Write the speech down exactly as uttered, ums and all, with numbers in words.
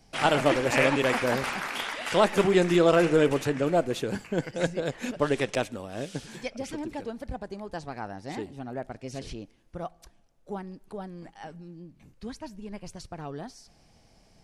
Ara es nota que serà en directe. Clar que avui en dia la ràdio també pot ser endeunat, això. Però en aquest cas no, eh? Ja sabem que t'ho hem fet repetir moltes vegades, eh, Joan Albert, perquè és així. Però quan tu estàs dient aquestes paraules,